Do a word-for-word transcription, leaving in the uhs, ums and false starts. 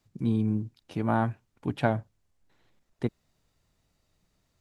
Y qué más, pucha.